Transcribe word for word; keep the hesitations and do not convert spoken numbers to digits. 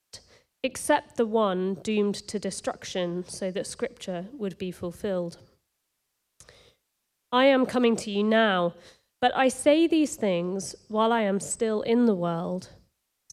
except the one doomed to destruction, so that Scripture would be fulfilled. I am coming to you now, but I say these things while I am still in the world,